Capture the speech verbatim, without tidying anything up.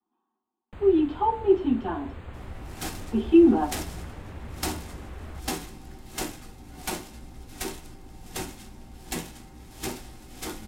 Well, you told me to, Dad. The humour.